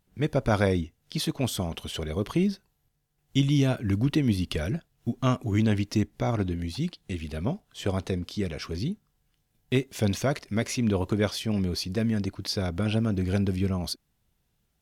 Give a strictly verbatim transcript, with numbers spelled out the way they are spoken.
mais pas pareil, qui se concentre sur les reprises. Il y a le goûter musical, où un ou une invitée parle de musique, évidemment, sur un thème qu'elle a choisi. Et fun fact, Maxime de Recoversion, mais aussi Damien d'Écoute ça, Benjamin de Graines de Violence